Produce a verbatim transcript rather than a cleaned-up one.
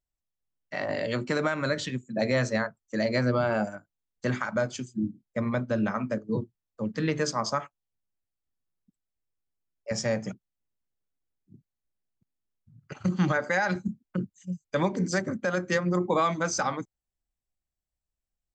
آه، غير كده بقى مالكش غير في الاجازه، يعني في الاجازه بقى تلحق بقى تشوف الكام ماده اللي عندك دول. انت قلت لي تسعه صح؟ يا ساتر. ما فعلا. انت ممكن تذاكر الثلاث ايام دول قرآن بس عم.